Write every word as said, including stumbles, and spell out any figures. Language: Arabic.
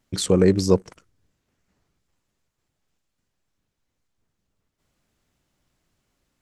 ولا ايه بالظبط؟